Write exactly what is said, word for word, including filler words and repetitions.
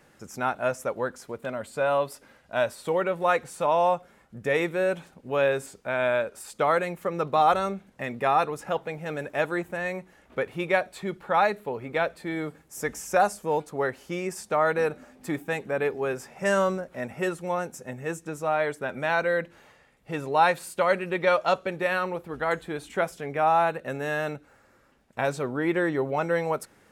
It's not us that works within ourselves. Uh, sort of like Saul, David was uh, starting from the bottom and God was helping him in everything, but he got too prideful. He got too successful to where he started to think that it was him and his wants and his desires that mattered. His life started to go up and down with regard to his trust in God, and then as a reader, you're wondering what's